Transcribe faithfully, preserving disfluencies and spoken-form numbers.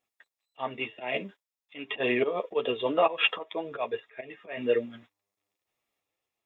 Am Design, Interieur oder Sonderausstattung gab es keine Veränderungen.